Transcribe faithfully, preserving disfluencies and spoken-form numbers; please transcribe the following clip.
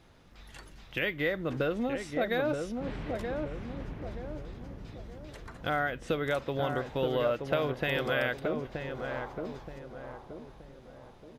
Jake gave him the business, Jake I guess? Business, I guess? Alright, so we got the wonderful, right, so we got uh, the Toe Tam Active.